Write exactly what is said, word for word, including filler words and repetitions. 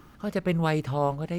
เขาจะเป็นวัยทองก็ได้